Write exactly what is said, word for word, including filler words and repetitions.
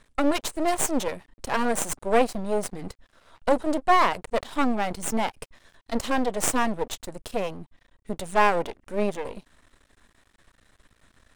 on which the messenger, to Alice's great amusement, opened a bag that hung round his neck, and handed a sandwich to the king, who devoured it greedily.